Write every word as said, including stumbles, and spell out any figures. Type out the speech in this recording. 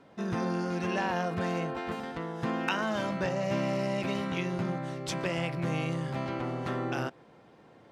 To love me, I'm begging you to beg me.